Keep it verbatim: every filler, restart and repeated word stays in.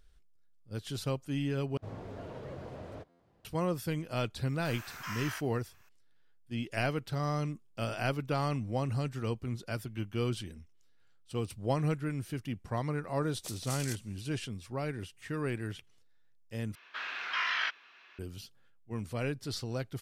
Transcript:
let's just hope the uh, one other thing uh, tonight, May fourth, the Avidon uh, Avidon one hundred opens at the Gagosian. So it's one hundred fifty prominent artists, designers, musicians, writers, curators, and were invited to select a